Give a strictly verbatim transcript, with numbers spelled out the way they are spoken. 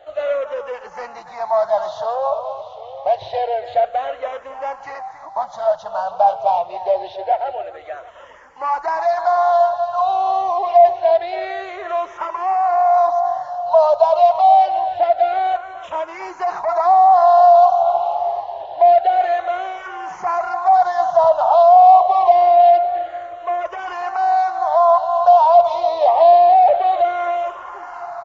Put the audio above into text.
قرار داده زندگی مادرشو من شعر امشب برگردوندم که اون چرا که من بر تحویل داده شده همونه بگم. مادر من نور زمین و سماست، مادر من فقط کنیز خداست، مادر من سرور زنها بود، مادر من ام ابیها بود،